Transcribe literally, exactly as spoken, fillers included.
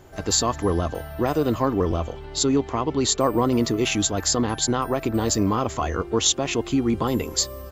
at the software level, rather than hardware level, so you'll probably start running into issues like some apps not recognizing modifier or special key rebindings.